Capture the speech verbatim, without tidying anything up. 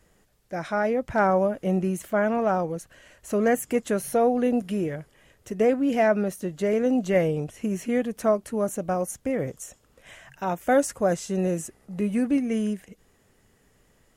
the higher power in these final hours. So let's get your soul in gear. Today we have Mister Jalen James. He's here to talk to us about spirits. Our first question is, do you believe